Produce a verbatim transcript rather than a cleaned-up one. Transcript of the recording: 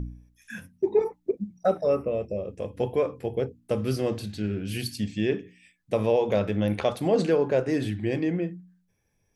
Pourquoi? Attends, attends, attends, attends. Pourquoi, pourquoi tu as besoin de te justifier d'avoir regardé Minecraft? Moi, je l'ai regardé et j'ai bien aimé.